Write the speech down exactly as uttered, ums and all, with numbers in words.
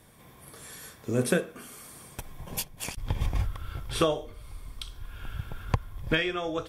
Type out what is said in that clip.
So that's it. So now you know what